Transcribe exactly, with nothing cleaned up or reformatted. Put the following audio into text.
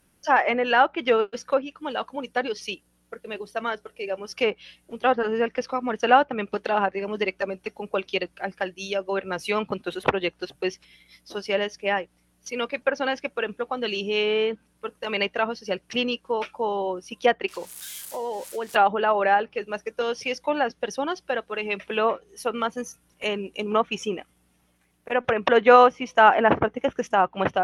O sea, en el lado que yo escogí como el lado comunitario, sí, porque me gusta más, porque digamos que un trabajador social que escoja por ese lado también puede trabajar, digamos, directamente con cualquier alcaldía, gobernación, con todos esos proyectos, pues, sociales que hay. Sino que hay personas que, por ejemplo, cuando elige, porque también hay trabajo social clínico, con, psiquiátrico, o, o el trabajo laboral, que es más que todo, sí es con las personas, pero, por ejemplo, son más en, en, en una oficina. Pero, por ejemplo, yo sí estaba, en las prácticas que estaba, como estaba